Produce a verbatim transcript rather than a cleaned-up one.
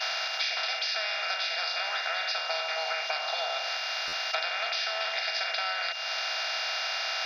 She keeps saying that she has no regrets about moving back home, but I'm not sure if it's entirely...